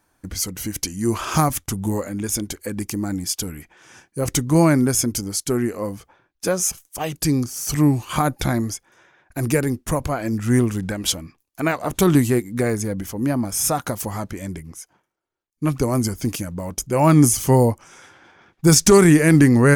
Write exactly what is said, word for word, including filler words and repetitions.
episode fifty, you have to go and listen to Eddie Kimani's story. You have to go and listen to the story of just fighting through hard times and getting proper and real redemption. And I've told you guys here before, me, I'm a sucker for happy endings. Not the ones you're thinking about. The ones for the story ending where